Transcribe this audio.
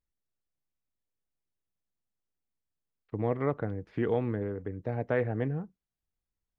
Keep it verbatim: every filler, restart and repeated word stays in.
في مرة كانت في أم بنتها تايهة منها،